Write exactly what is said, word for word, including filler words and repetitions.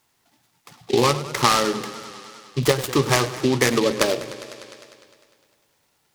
Worked hard just to have food and water.